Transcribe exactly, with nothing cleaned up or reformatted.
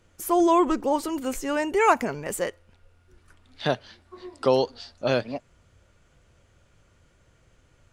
So low with glowstone to the ceiling, they're not gonna miss it. Gold. Uh,